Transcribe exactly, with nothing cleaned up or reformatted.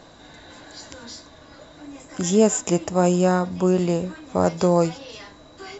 если твоя были водой